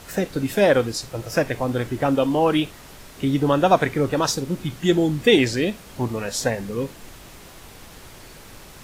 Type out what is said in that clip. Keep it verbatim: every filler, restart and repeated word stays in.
Fetto di Ferro del settantasette, quando replicando a Mori che gli domandava perché lo chiamassero tutti piemontese, pur non essendolo,